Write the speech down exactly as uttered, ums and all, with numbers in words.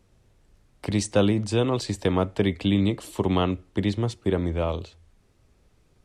Cristal·litza en el sistema triclínic formant prismes piramidals.